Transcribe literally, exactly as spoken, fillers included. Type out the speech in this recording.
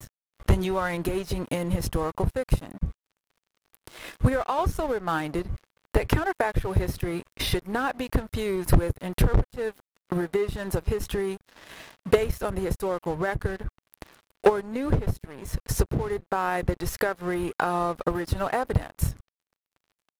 then you are engaging in historical fiction. We are also reminded that counterfactual history should not be confused with interpretive revisions of history based on the historical record or new histories supported by the discovery of original evidence.